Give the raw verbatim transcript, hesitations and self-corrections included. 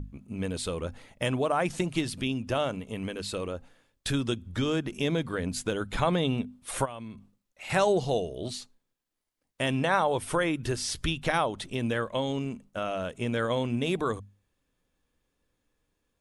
Minnesota, and what I think is being done in Minnesota to the good immigrants that are coming from hellholes and now afraid to speak out in their own uh, in their own neighborhood.